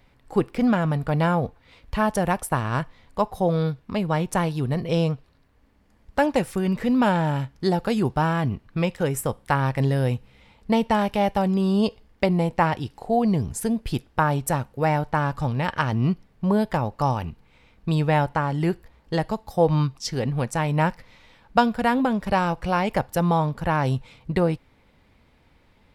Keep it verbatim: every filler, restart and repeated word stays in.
ขุดขึ้นมามันก็เน่าถ้าจะรักษาก็คงไม่ไว้ใจอยู่นั่นเองตั้งแต่ฟื้นขึ้นมาแล้วก็อยู่บ้านไม่เคยสบตากันเลยในตาแกตอนนี้เป็นในตาอีกคู่หนึ่งซึ่งผิดไปจากแววตาของน้าอั๋นเมื่อเก่าก่อนมีแววตาลึกและก็คมเฉือนหัวใจนักบางครั้งบางคราวคล้ายกับจะมองใครโดย